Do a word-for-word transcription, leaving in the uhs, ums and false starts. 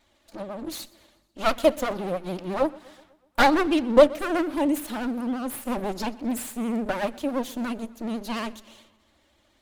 Raket alıyor geliyor. Ama bir bakalım hani sen bunu sevecek misin? Belki hoşuna gitmeyecek.